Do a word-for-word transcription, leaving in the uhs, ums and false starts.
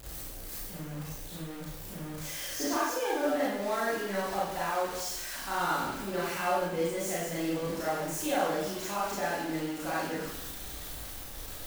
So talk to me a little bit more, you know, about, um, you know, how the business has been able to grow and scale. Like you talked about, you know, you've got your